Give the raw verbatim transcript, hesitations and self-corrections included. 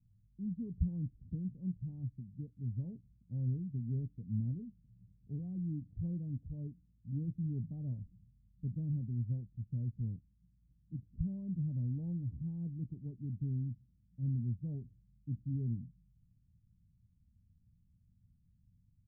Is your time spent on tasks that get results, that is the work that matters, or are you, quote-unquote, working your butt off but don't have the results to show for it? It's time to have a long, hard look at what you're doing and the results it's yielding.